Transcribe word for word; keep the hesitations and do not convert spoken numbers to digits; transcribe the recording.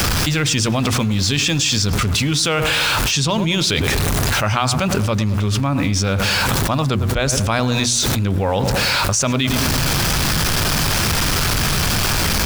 She's a wonderful musician, she's a producer, she's all music. Her husband, Vadim Gluzman, is a, one of the best violinists in the world, uh, somebody